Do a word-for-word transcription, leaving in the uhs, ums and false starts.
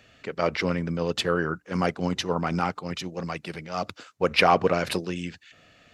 about joining the military, or am I going to, or am I not going to? What am I giving up? What job would I have to leave?